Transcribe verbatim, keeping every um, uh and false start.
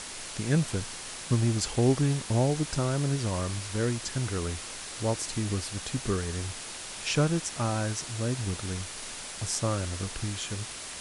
The infant, whom he was holding all the time in his arms very tenderly, whilst he was vituperating, shut its eyes languidly, a sign of repletion.